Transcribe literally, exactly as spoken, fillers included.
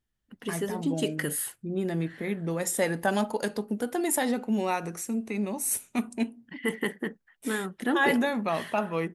Eu Ai, preciso tá de bom. dicas. Menina, me perdoa. É sério, tá numa co- eu tô com tanta mensagem acumulada que você não tem noção. Não, Ai, tranquilo. normal, tá bom.